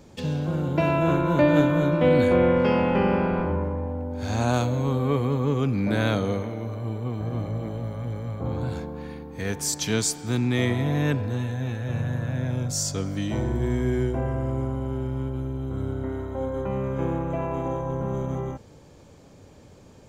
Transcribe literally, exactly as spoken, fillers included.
How now? It's just the nearness of you.